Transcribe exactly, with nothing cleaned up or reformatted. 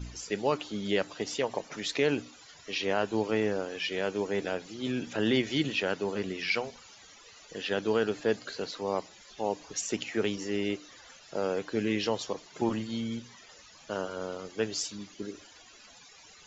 c'est moi qui ai apprécié encore plus qu'elle. J'ai adoré, euh, j'ai adoré la ville, enfin les villes, j'ai adoré les gens, j'ai adoré le fait que ça soit propre, sécurisé, euh, que les gens soient polis, euh, même si